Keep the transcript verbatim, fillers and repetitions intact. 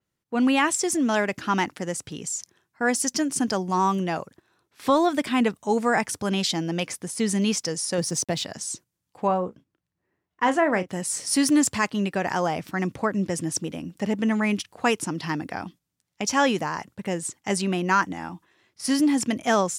When we asked Susan Miller to comment for this piece, her assistant sent a long note, full of the kind of over-explanation that makes the Susanistas so suspicious. Quote, "As I write this, Susan is packing to go to L A for an important business meeting that had been arranged quite some time ago. I tell you that because, as you may not know, Susan has been ill